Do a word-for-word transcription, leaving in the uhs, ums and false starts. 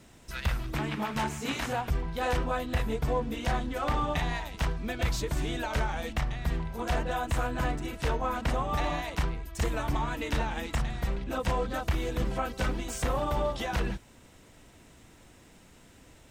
I'm a Caesar, girl wine let me come behind you. Hey, me make she feel alright. Coulda dance all night if you want to. Hey, till the morning light. Love how you feel in front of me so, girl.